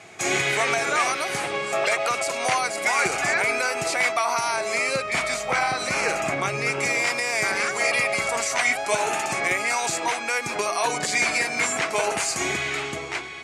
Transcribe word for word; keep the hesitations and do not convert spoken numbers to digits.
From Atlanta, back up to Marsville. Ain't nothing changed about how I live, this just where I live. My nigga in there, and he with it, he from Shreveport. And he don't smoke nothing but O G and Newports.